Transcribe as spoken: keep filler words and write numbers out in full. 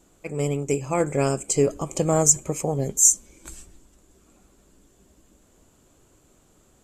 fragmenting the hard drive to optimize performance.